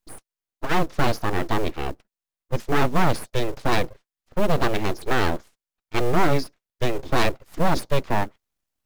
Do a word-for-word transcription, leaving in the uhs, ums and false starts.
now placed on her dummy head, with my voice being played through the dummy head's mouth, and noise being played through a speaker